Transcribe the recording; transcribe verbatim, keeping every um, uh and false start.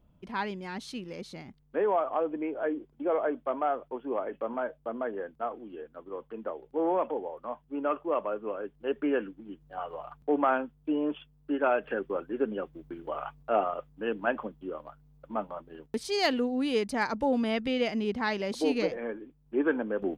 ထားတွေများရှိလဲရှင်没有啊，阿德米哎，你讲哎，斑马欧洲啊，斑马斑马也那乌也那个冰岛，我我不跑喏，你那个啊，白说哎，你背的路一样是吧？我们边背他车过，你个你要不背哇？啊，你蛮恐惧啊嘛，蛮讲没有。是的，路也差，阿不没背的，你睇咧是嘅。你真係咩冇